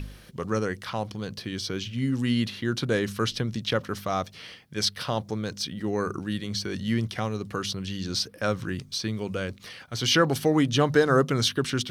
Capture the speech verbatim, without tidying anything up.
but rather a compliment to you. So as you read here today, First Timothy chapter five, this complements your reading so that you encounter the person of Jesus every single day. Uh, so Cheryl, before we jump in or open the scriptures to